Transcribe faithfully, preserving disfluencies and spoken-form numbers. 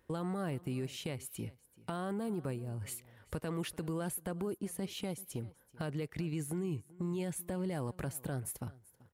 ломает ее счастье. А она не боялась, потому что была с тобой и со счастьем, а для кривизны не оставляла пространства.